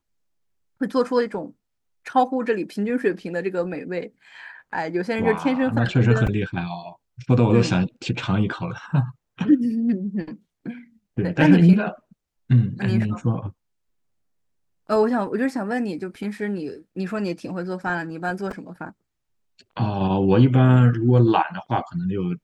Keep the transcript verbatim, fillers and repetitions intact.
会做出一种超乎这里平均水平的这个美味。哎，有些人就天生哇，那确实饭很厉害哦，说的我都想去尝一口了。对，对，那你平时，但是应该，嗯，哎，您说。你说。呃，我想我就是想问你，就平时你你说你挺会做饭的，你一般做什么饭？啊、我一般如果懒的话，可能就